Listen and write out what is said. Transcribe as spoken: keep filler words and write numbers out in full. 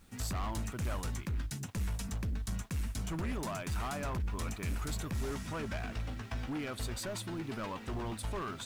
sound fidelity. To realize high output and crystal clear playback, we have successfully developed the world's first